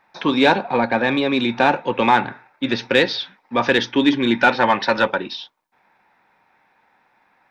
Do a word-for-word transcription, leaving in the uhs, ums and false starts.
estudiar a l'Acadèmia Militar Otomana i després va fer estudis militars avançats a París.